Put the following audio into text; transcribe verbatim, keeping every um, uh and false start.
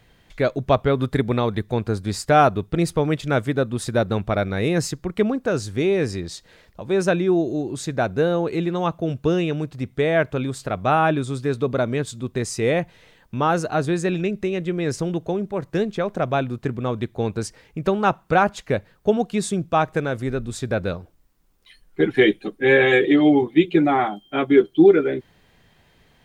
o papel do Tribunal de Contas do Estado, principalmente na vida do cidadão paranaense, porque muitas vezes, talvez ali o, o, o cidadão, ele não acompanha muito de perto ali os trabalhos, os desdobramentos do T C E, mas às vezes ele nem tem a dimensão do quão importante é o trabalho do Tribunal de Contas. Então, na prática, como que isso impacta na vida do cidadão? Perfeito. É, eu vi que na, na abertura da